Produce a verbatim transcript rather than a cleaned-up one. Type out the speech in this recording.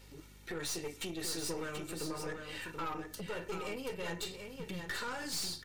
parasitic fetuses alone for the moment. Um, but in any event, because